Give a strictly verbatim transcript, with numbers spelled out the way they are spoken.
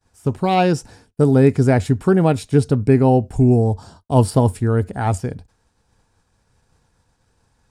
Surprise, the lake is actually pretty much just a big old pool of sulfuric acid.